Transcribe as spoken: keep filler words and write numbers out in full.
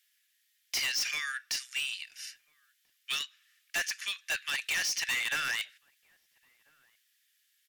'Tis hard to leave. Well, that's a quote that my guest today and I